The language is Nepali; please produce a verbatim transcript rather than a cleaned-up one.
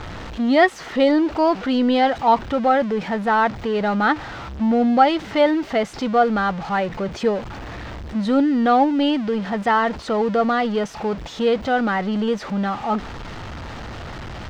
यस फिल्मको प्रिमियर अक्टोबर दुई हजार तेह्रमा मुम्बई फिल्म फेस्टिभलमा भएको थियो, जुन नौ मे दुई हजार चौधमा यसको थिएटरमा रिलिज हुन